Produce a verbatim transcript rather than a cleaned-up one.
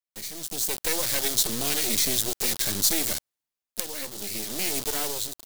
was that they were having some minor issues with their transceiver. They were able to hear me, but I wasn't